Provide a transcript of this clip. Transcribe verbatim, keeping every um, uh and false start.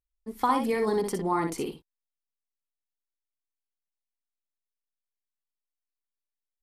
five year limited warranty.